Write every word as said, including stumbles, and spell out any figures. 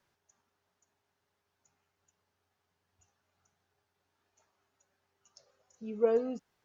He rose